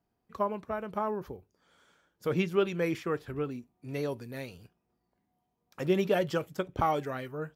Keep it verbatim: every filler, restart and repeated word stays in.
call him Proud and Powerful. So he's really made sure to really nail the name. And then he got jumped. He took Power Driver.